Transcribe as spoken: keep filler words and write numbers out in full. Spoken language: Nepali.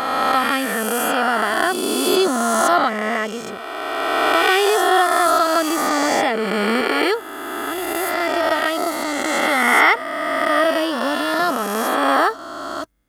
हाम्रो सेवा राम्ररी हुन्छ भन्ने लागेको। तपाईँले सुरक्षा सम्बन्धी समस्याहरू भोग्नु पर्यो? अनि तपाईँको सन्तुष्टि अनुसार कारबाही गरिएन भन्ने सुनेर